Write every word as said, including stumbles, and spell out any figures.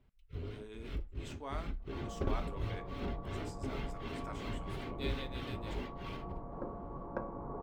Yy, I szła, szła trochę za, za, za starszą siostrą. Nie, nie, nie, nie, nie.